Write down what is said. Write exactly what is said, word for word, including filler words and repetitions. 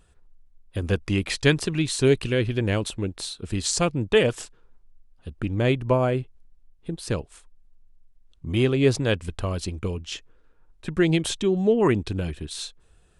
and that the extensively circulated announcements of his sudden death had been made by himself, merely as an advertising dodge, to bring him still more into notice,